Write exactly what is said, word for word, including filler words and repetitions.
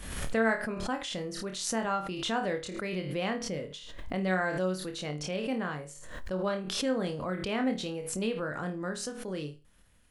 There are complexions which set off each other to great advantage, and there are those which antagonize, the one killing or damaging its neighbor unmercifully.